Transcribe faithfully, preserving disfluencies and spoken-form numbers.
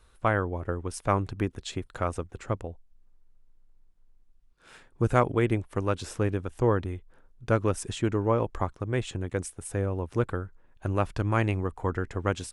firewater was found to be the chief cause of the trouble. Without waiting for legislative authority, Douglas issued a royal proclamation against the sale of liquor and left a mining recorder to register